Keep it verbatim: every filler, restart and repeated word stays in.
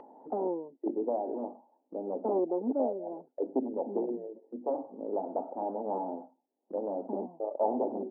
Ừ. Thì cái ra đúng không? Nên là ừ, đúng rồi. Phải xin một ừ. cái cái phép làm bạch tham ở ngoài, đó là ừ. ổn định